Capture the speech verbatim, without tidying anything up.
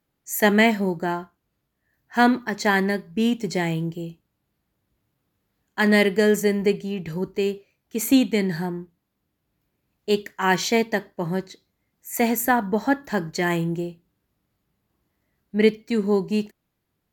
समय होगा, हम अचानक बीत जाएंगे। अनर्गल जिंदगी ढोते किसी दिन हम एक आशय तक पहुँच सहसा बहुत थक जाएंगे। मृत्यु होगी